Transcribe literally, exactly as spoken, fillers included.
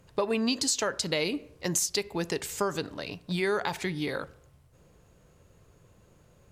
But we need to start today and stick with it fervently, year after year.